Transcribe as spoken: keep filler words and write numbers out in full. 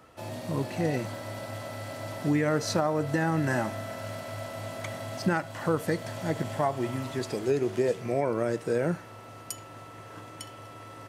Okay, we are solid down now. It's not perfect. I could probably use just a little bit more right there.